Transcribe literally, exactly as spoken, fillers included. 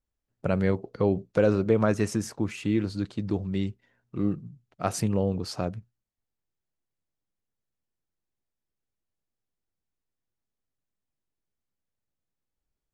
Pra mim, eu, eu prezo bem mais esses cochilos do que dormir l- assim longo, sabe?